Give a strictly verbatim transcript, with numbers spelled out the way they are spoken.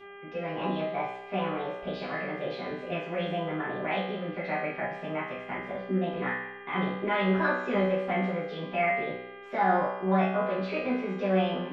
doing any of this, families, patient organizations, is raising the money, right? Even for drug repurposing, that's expensive. Maybe not, I mean, not even close to as expensive as gene therapy. So what Open Treatments is doing